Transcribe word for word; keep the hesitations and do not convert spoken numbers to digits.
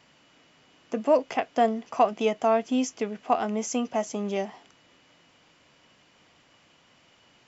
the boat captain called the authorities to report a missing passenger